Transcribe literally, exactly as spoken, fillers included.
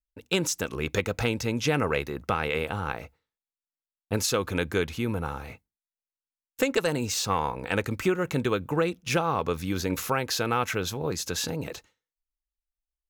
and instantly pick a painting generated by A I. And so can a good human eye. Think of any song, and a computer can do a great job of using Frank Sinatra's voice to sing it.